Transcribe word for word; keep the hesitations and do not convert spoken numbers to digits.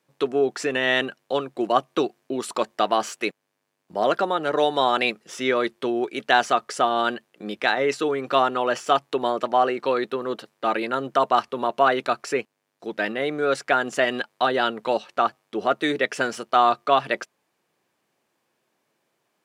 ulottuvuuksineen on kuvattu uskottavasti. Valkaman romaani sijoittuu Itä-Saksaan, mikä ei suinkaan ole sattumalta valikoitunut tarinan tapahtumapaikaksi, kuten ei myöskään sen ajankohta tuhatyhdeksänsataakahdeksan.